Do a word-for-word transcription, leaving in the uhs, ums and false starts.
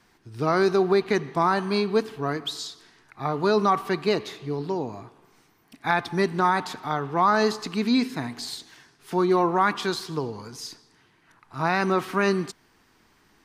Though the wicked bind me with ropes, I will not forget your law. At midnight I rise to give you thanks for your righteous laws. I am a friend